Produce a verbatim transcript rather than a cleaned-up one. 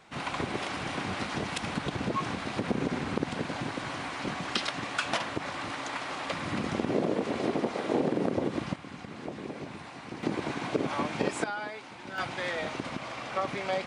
On this side, you have the coffee maker.